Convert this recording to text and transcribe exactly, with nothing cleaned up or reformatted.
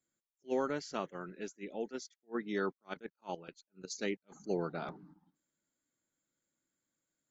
Florida Southern is the oldest four-year private college in the state of Florida.